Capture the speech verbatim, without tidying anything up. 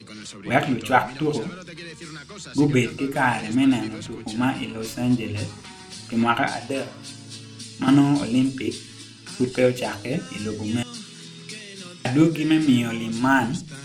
Wek lu chwak turu. Gubet ki kare mena mutu kuma in Los Angeles. Ki mwaka ade. Mano Olympic. Kupeo chake ilogume. Adu gime mi oliman.